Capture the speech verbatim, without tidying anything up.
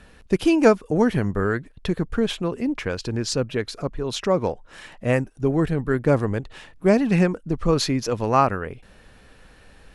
The King of Württemberg took a personal interest in his subjects' uphill struggle, and the Württemberg government granted him the proceeds of a lottery.